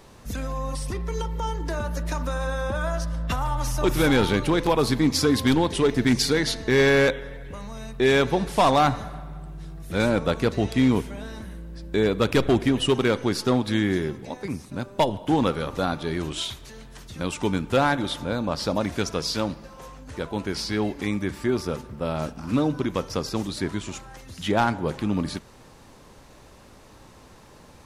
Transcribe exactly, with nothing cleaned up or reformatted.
Muito bem, minha gente, oito horas e vinte e seis minutos, oito e vinte e seis. É, é, vamos falar é, daqui a pouquinho é, daqui a pouquinho sobre a questão de... Ontem, né, pautou, na verdade, aí os, né, os comentários, né, essa manifestação que aconteceu em defesa da não privatização dos serviços de água aqui no município.